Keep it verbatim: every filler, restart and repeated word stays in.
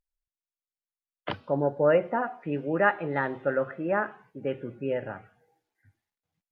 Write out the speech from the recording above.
Como poeta figura en la antología "De tu tierra".